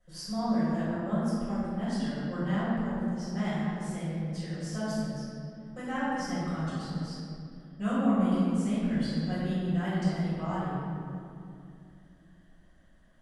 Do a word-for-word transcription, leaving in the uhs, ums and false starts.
Smaller that were once part of the nester were now part of this man of the same immaterial substance, without the same consciousness, no more making the same person by being united to any body.